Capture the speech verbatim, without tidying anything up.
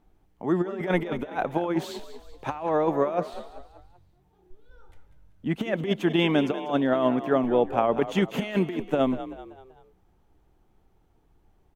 Are we really going to give that voice power over us? You can't beat your demons all on your own with your own willpower, but you can beat them